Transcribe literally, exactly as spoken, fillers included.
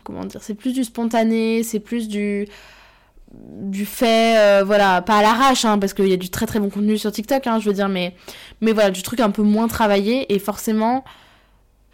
comment dire, c'est plus du spontané, c'est plus du du fait, euh, voilà, pas à l'arrache, hein, parce qu'il y a du très très bon contenu sur TikTok, hein, je veux dire, mais mais voilà, du truc un peu moins travaillé, et forcément